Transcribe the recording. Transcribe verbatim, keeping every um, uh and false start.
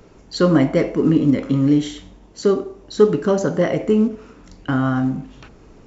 So my dad put me in the English so so because of that I think um